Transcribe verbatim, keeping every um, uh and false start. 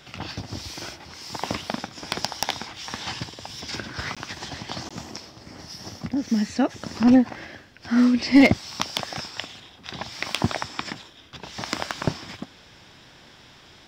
That's my sock. I'm gonna hold it.